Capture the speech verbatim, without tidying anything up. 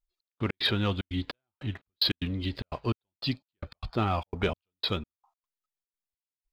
Collectionneur de guitares, il possède une guitare authentique qui appartint à Robert Johnson.